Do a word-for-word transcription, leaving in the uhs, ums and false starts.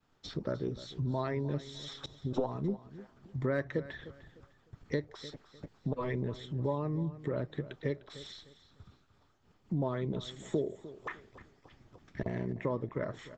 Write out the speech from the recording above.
So that is minus one bracket x minus one bracket x minus four, and draw the graph.